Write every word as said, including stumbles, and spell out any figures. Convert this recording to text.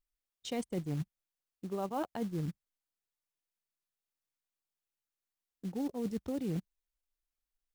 Часть один. Глава один. Гул аудитории.